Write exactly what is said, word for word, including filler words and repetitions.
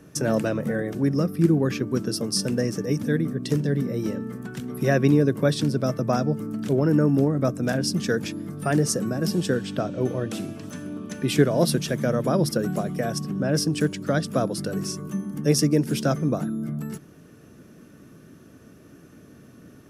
in Alabama area, we'd love for you to worship with us on Sundays at eight thirty or ten thirty a.m. If you have any other questions about the Bible or want to know more about the Madison Church, find us at madison church dot org. Be sure to also check out our Bible study podcast, Madison Church of Christ Bible Studies. Thanks again for stopping by.